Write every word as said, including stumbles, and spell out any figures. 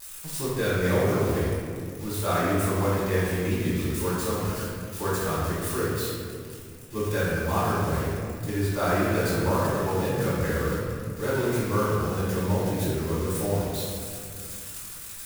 This looked at in the older way, was valued for what it did immediately for its owner, for its concrete fruits. Looked at in the modern way, it is valued as a marketable income bearer, readily convertible into a multitude of other forms.